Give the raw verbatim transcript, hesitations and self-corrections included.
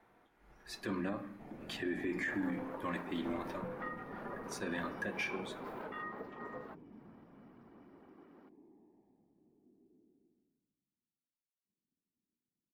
Cet homme-là, qui avait vécu dans les pays lointains, savait un tas de choses.